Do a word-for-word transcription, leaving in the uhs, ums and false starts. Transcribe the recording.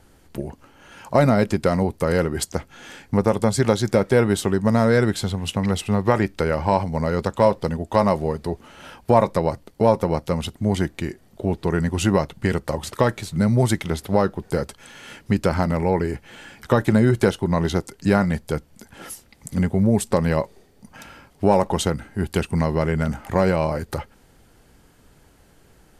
loppuu. Aina etsitään uutta Elvistä. Mä tarkoitan sillä sitä, että Elvis oli, mä näen Elviksen semmoisena välittäjähahmona, jota kautta niin kuin kanavoitu vartavat, valtavat tämmöiset musiikkikulttuurin niin kuin syvät virtaukset. Kaikki ne musiikilliset vaikutteet, mitä hänellä oli. Ja kaikki ne yhteiskunnalliset jännitteet, niin kuin mustan ja valkoisen yhteiskunnan välinen raja-aita.